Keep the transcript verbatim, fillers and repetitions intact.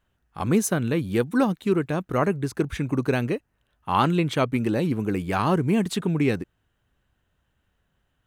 அமேசான்ல எவ்ளோ அக்யுரேட்டா product description குடுக்கறாங்க, ஆன்லைன் ஷாப்பிங்ல இவங்கள யாருமே அடிச்சுக்க முடியாது.